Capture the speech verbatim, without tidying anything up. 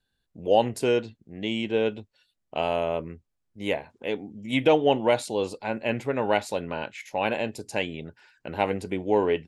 wanted, needed. Um, yeah, it, you don't want wrestlers and entering a wrestling match, trying to entertain and having to be worried